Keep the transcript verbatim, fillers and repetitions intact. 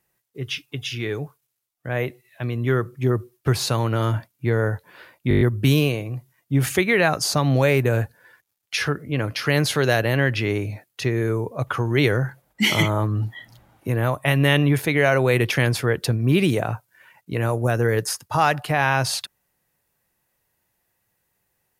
it's it's you, right? I mean, your your persona, your your, your being. You've figured out some way to, tr- you know, transfer that energy to a career, um, you know, and then you figure out a way to transfer it to media, you know, whether it's the podcast.